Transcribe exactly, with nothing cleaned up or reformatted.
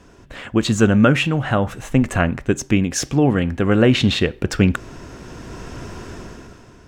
which is an emotional health think tank that's been exploring the relationship between